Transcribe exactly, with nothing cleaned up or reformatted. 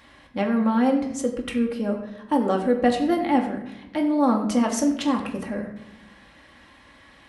"Never mind," said Petruchio. "I love her better than ever, and long to have some chat with her."